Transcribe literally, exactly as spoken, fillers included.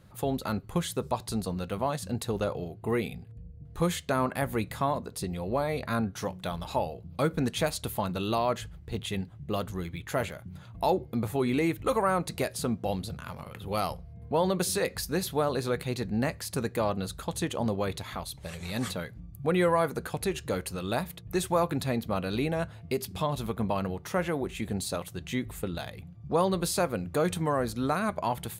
platforms and push the buttons on the device until they're all green. Push down every cart that's in your way and drop down the hole. Open the chest to find the large pigeon blood ruby treasure. Oh, and before you leave, look around to get some bombs and ammo as well. Well number six, this well is located next to the gardener's cottage on the way to House Beneviento. When you arrive at the cottage, go to the left. This well contains Madalena. It's part of a combinable treasure which you can sell to the Duke for lei. Well number seven, go to Moreau's lab after